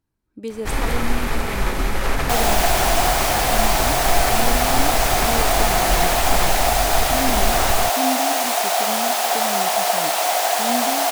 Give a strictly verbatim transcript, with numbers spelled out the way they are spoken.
बिजिरसालिनि